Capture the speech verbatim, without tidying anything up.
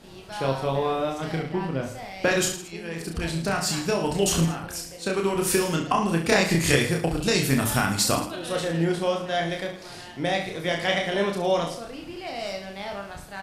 zelf wel uh, aan kunnen proeven. Bij de scholieren heeft de presentatie wel wat losgemaakt. Ze hebben door de film een andere kijk gekregen op het leven in Afghanistan. Zoals je in het nieuws hoort en dergelijke, merk, ja, krijg ik alleen maar te horen dat